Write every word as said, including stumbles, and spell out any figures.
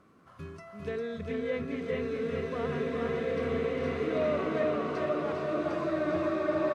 del bien y del mal.